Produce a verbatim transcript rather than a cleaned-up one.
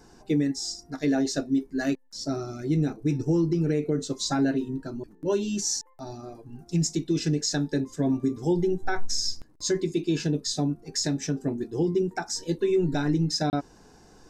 documents na kailangan i-submit, like sa, yun nga, withholding records of salary income of employees, um, institution exempted from withholding tax, certification of some exemption from withholding tax. Ito yung galing sa